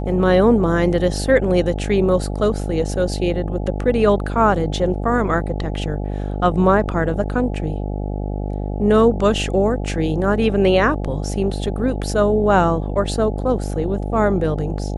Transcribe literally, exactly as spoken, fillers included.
In my own mind, it is certainly the tree most closely associated with the pretty old cottage and farm architecture of my part of the country. No bush or tree, not even the apple, seems to group so well or so closely with farm buildings.